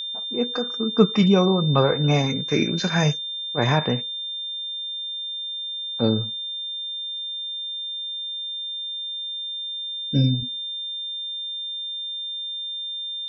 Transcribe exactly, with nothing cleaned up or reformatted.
biết các thứ cực kỳ nhiều luôn mà lại nghe thấy cũng rất hay bài hát đấy. Ừ. Ừ.